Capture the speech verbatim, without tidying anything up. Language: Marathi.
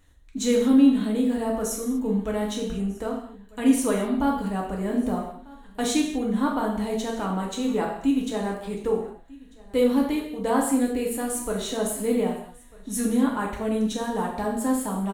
जेव्हा मी न्हाणीघरापासून कुंपणाची भिंत आणि स्वयंपाकघरापर्यंत अशी पुन्हा बांधायच्या कामाची व्याप्ती विचारात घेतो, तेव्हा ते उदासीनतेचा स्पर्श असलेल्या जुन्या आठवणींच्या लाटांचा सामना